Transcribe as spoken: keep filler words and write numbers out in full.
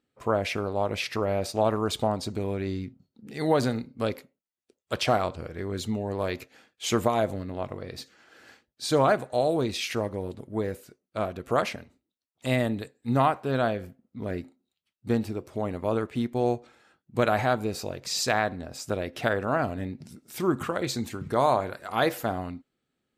pressure, a lot of stress, a lot of responsibility. It wasn't like a childhood. It was more like survival in a lot of ways. So I've always struggled with uh, depression. And not that I've like been to the point of other people, but I have this like sadness that I carried around. And through Christ and through God, I found